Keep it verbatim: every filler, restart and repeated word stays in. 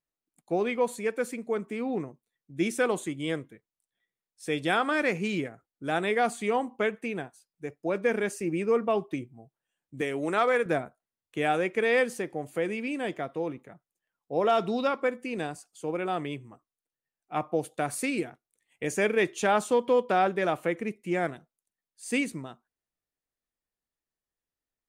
Código setecientos cincuenta y uno, dice lo siguiente: se llama herejía la negación pertinaz, después de recibido el bautismo, de una verdad que ha de creerse con fe divina y católica, o la duda pertinaz sobre la misma. Apostasía es el rechazo total de la fe cristiana. Cisma